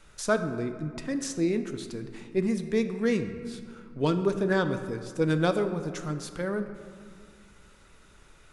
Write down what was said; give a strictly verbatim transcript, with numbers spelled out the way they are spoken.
suddenly intensely interested in his big rings, one with an amethyst and another with a transparent...